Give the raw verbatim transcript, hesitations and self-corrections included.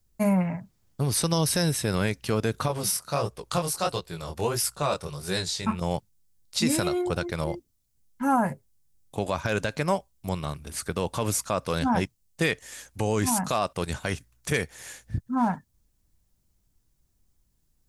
ええ、でもその先生の影響でカブスカウト、カブスカウトっていうのはボーイスカウトの前身あ、の小さな子だけのええ、はい、子が入るだけのもんなんですけど、カブスカートに入っはい、て、ボーイスはカートに入って、い、はい。